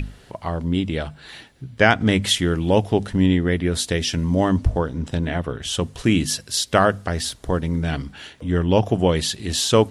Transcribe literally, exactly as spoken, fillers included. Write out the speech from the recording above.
our media, that makes your local community radio station more important than ever. So please start by supporting them. Your local voice is so